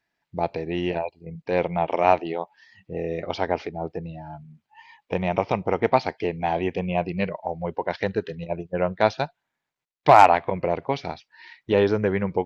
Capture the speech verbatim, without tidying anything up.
baterías, linternas, radio, eh, o sea que al final tenían, tenían razón. Pero ¿qué pasa? Que nadie tenía dinero, o muy poca gente tenía dinero en casa para comprar cosas. Y ahí es donde vino un poco